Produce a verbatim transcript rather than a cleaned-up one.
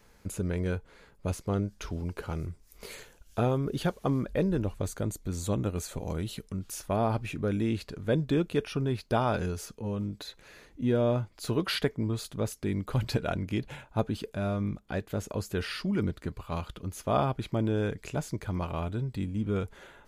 ganze Menge, was man tun kann. Ähm, ich habe am Ende noch was ganz Besonderes für euch. Und zwar habe ich überlegt, wenn Dirk jetzt schon nicht da ist und ihr zurückstecken müsst, was den Content angeht, habe ich ähm, etwas aus der Schule mitgebracht. Und zwar habe ich meine Klassenkameradin, die liebe